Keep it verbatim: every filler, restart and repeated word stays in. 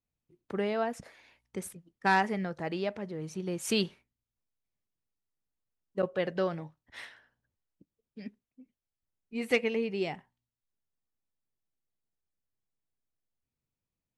Pruebas testificadas en notaría para yo decirle, sí, lo perdono. ¿Y usted qué le diría?